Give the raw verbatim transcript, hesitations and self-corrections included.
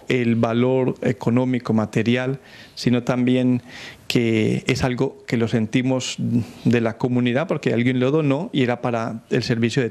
el valor económico, material, sino también que es algo que lo sentimos de la comunidad porque alguien lo donó y era para el servicio de